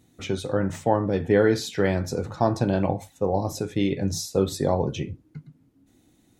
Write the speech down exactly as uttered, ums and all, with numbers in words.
approaches are informed by various strands of continental philosophy and sociology.